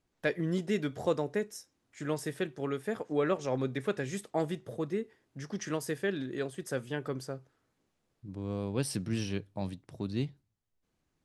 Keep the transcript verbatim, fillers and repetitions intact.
t'as une idée de prod en tête, tu lances F L pour le faire, ou alors, genre, en mode, des fois, t'as juste envie de proder, du coup, tu lances F L et ensuite, ça vient comme ça. Bah ouais, c'est plus j'ai envie de proder.